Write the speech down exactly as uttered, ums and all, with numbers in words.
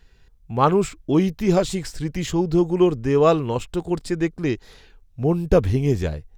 মানুষ ঐতিহাসিক স্মৃতিসৌধগুলোর দেওয়াল নষ্ট করছে দেখলে মনটা ভেঙে যায়।